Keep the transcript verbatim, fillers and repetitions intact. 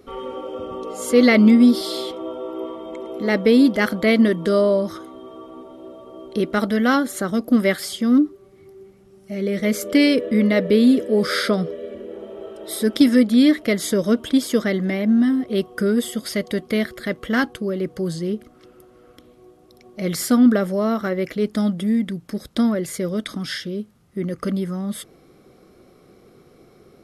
C'est la nuit. L'abbaye d'Ardenne dort. Et par-delà sa reconversion, elle est restée une abbaye au champ, ce qui veut dire qu'elle se replie sur elle-même et que, sur cette terre très plate où elle est posée, elle semble avoir avec l'étendue d'où pourtant elle s'est retranchée une connivence.